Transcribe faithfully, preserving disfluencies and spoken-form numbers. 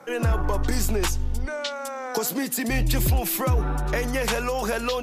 Up a business. Cause me to me, you phone throw. And yeah, hello, hello.